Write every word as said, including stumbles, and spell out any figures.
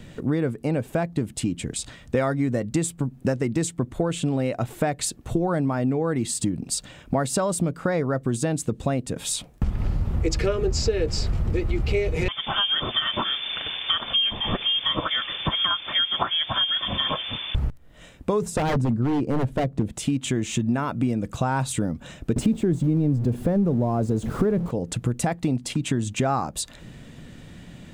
rid of ineffective teachers. They argue that, dispro- that they disproportionately affects poor and minority students. Marcellus McCrae represents the plaintiffs. It's common sense that you can't have Both sides agree ineffective teachers should not be in the classroom, but teachers' unions defend the laws as critical to protecting teachers' jobs.